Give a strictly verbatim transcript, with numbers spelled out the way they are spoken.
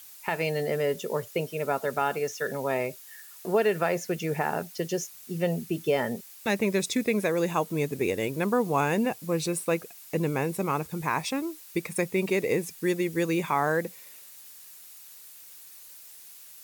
having an image or thinking about their body a certain way, what advice would you have to just even begin? I think there's two things that really helped me at the beginning. Number one was just like an immense amount of compassion, because I think it is really, really hard